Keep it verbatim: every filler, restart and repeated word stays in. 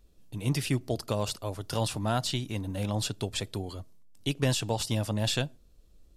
Een interviewpodcast over transformatie in de Nederlandse topsectoren. Ik ben Sebastiaan van Essen.